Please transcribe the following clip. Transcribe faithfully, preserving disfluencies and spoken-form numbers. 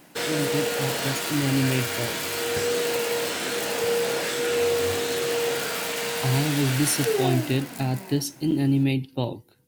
Gonna get that testimony made first. I was disappointed at this inanimate bulk.